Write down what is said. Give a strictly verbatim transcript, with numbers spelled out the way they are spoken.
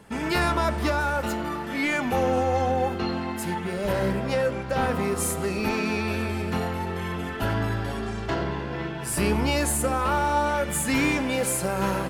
Днем опять ему теперь нет до весны. Зимний сад, зимний сад,